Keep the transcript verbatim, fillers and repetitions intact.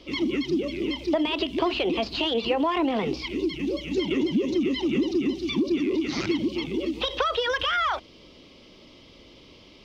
The magic potion has changed your watermelons. Hey, Pokey, look out!